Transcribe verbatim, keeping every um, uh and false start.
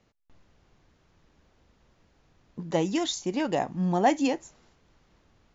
даешь серега молодец